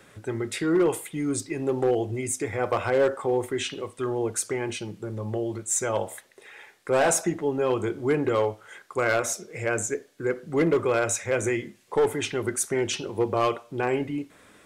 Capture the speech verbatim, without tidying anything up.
The material fused in the mold needs to have a higher coefficient of thermal expansion than the mold itself. Glass people know that window glass has that window glass has a coefficient of expansion of about ninety